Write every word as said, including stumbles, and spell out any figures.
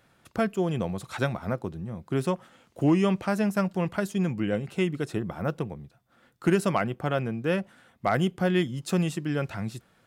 십팔조 원이 넘어서 가장 많았거든요. 그래서 고위험 파생 상품을 팔 수 있는 물량이 케이비가 제일 많았던 겁니다. 그래서 많이 팔았는데 많이 팔릴 이천이십일 년 당시